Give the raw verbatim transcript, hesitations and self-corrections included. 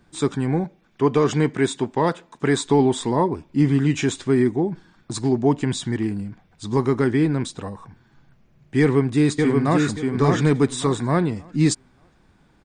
к нему, то должны приступать к престолу славы и величества Его с глубоким смирением, с благоговейным страхом. Первым действием Первым нашим действием должны быть сознание и